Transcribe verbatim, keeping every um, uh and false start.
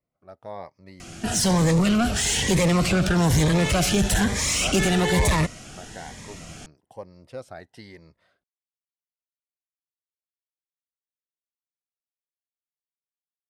แล้วก็มี Somos de Huelva y tenemos que promocionar nuestra fiesta y tenemos que estar ประกาศกลุ่มคนเชื้อสายจีน